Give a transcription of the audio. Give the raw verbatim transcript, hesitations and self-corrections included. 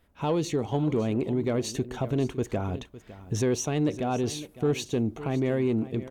How is your home doing in regards to covenant with God? Is there a sign that God is first and primary and important?